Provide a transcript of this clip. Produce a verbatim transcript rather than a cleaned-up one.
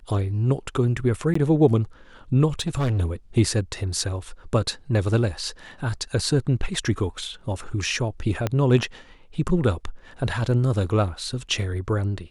I'm not going to be afraid of a woman, not if I know it, he said to himself, but nevertheless, at a certain pastrycook's, of whose shop he had knowledge, he pulled up and had another glass of cherry brandy.